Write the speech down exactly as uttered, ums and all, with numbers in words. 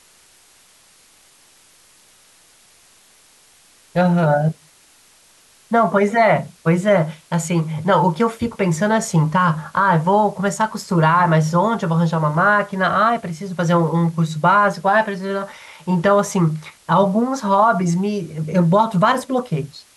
Aham. Não, pois é, pois é. Assim, não, o que eu fico pensando é assim, tá? Ah, eu vou começar a costurar, mas onde eu vou arranjar uma máquina? Ah, eu preciso fazer um, um curso básico. Ah, eu preciso. Então, assim, alguns hobbies me. Eu boto vários bloqueios.